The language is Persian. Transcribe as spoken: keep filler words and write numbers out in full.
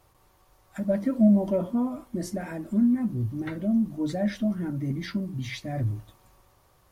البته اون موقعها مثل الان نبود، مردم گذشت و همدلیشون بیشتر بود.